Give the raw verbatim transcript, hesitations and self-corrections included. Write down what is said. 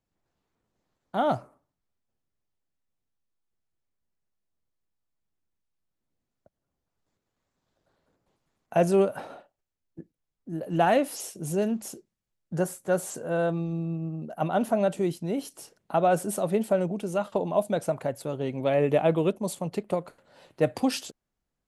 Ah, also L- Lives sind das, das ähm, am Anfang natürlich nicht, aber es ist auf jeden Fall eine gute Sache, um Aufmerksamkeit zu erregen, weil der Algorithmus von TikTok, der pusht